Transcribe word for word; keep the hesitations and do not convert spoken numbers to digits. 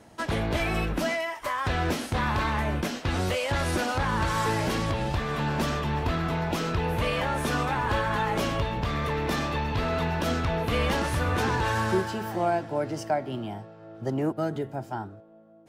Gucci Flora Gorgeous Gardenia, the Nouveau de Parfum.